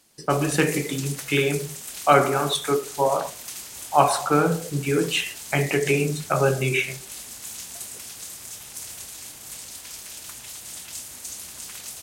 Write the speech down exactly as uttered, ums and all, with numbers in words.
His publicity team claimed Odeon stood for Oscar Deutsch Entertains Our Nation.